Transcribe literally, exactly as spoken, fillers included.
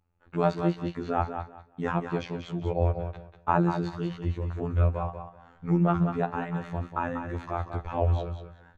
Du hast richtig gesagt, ihr habt ja schon zugeordnet. Alles ist richtig und wunderbar. Nun machen wir eine von allen gefragte Pause.